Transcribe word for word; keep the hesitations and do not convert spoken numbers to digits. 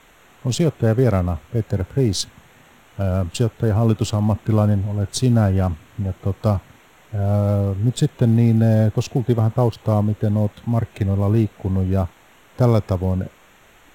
On sijoittajavieraana Peter Friis. Sijoittaja hallitusammattilainen olet sinä ja, ja tota, ää, nyt sitten niin tuossa kuultiin vähän taustaa, miten olet markkinoilla liikkunut ja tällä tavoin